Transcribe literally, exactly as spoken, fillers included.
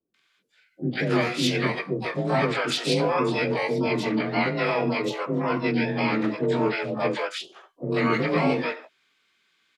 Because, you know, the projects historically, both ones in the mine now, ones that are permitted in mine, the majority of projects under development